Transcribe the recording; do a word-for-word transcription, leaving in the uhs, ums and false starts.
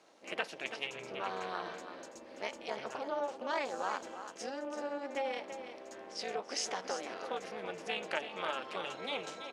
下手するといちねんは、ね、いやこの前は Zoom で収録したという。そうですね、前回、まあ去年に